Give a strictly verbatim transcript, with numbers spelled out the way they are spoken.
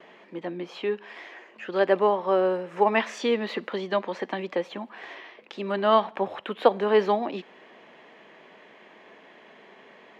Mesdames, Messieurs, je voudrais d'abord euh, vous remercier, Monsieur le Président, pour cette invitation qui m'honore pour toutes sortes de raisons.